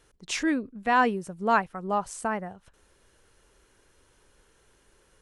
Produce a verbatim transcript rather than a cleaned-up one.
the true values of life are lost sight of.